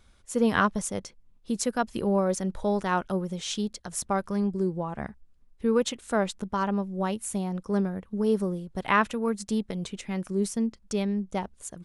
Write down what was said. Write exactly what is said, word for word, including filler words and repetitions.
Sitting opposite, he took up the oars and pulled out over the sheet of sparkling blue water, through which at first the bottom of white sand glimmered wavily but afterwards deepened to translucent, dim depths of